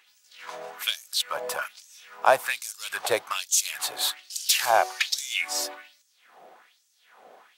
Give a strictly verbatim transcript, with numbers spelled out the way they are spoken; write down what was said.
Thanks, but uh, I think I'd rather take my chances. Ah, please.